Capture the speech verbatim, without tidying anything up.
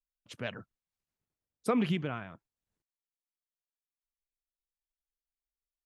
much better. Something to keep an eye on.